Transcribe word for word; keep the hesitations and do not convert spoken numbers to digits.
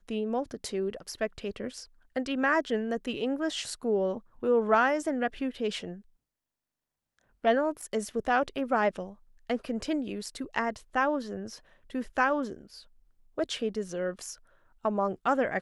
the multitude of spectators, and imagine that the English school will rise in reputation. Reynolds is without a rival, and continues to add thousands to thousands, which he deserves, among other